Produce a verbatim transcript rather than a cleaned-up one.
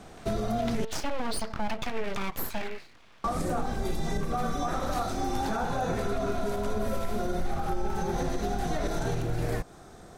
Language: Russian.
Все музыку, рекомендации.